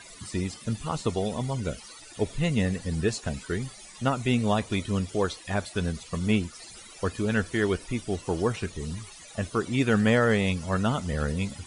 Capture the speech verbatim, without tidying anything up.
sees impossible among us. Opinion in this country, not being likely to enforce abstinence from meats, or to interfere with people for worshiping, and for either marrying or not marrying